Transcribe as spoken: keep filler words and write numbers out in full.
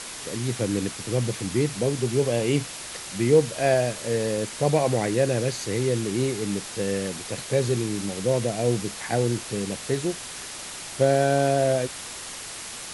الأليفة من اللي بتتربى في البيت برضه بيبقى إيه، بيبقى آه طبقة معينة بس هي اللي إيه اللي بتختزل الموضوع ده أو بتحاول تنفذه. ف